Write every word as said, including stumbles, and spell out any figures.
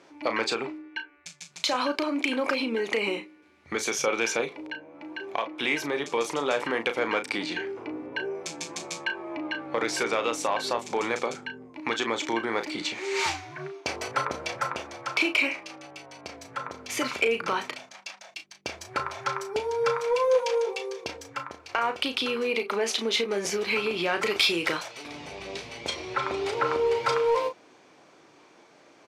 अब मैं चलूं? चाहो तो हम तीनों कहीं मिलते हैं। मिसेस सरदेसाई, आप प्लीज मेरी पर्सनल लाइफ में इंटरफेयर मत कीजिए, और इससे ज्यादा साफ साफ बोलने पर मुझे मजबूर भी मत कीजिए। ठीक है, सिर्फ एक बात, आपकी की हुई रिक्वेस्ट मुझे मंजूर है, ये याद रखिएगा।